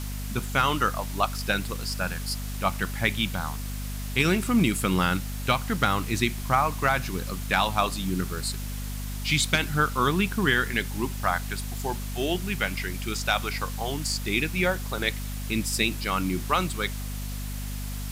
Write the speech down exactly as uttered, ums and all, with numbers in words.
the founder of Lux Dental Aesthetics, Doctor Peggy Bound. Hailing from Newfoundland, Doctor Bound is a proud graduate of Dalhousie University. She spent her early career in a group practice before boldly venturing to establish her own state-of-the-art clinic in Saint John, New Brunswick,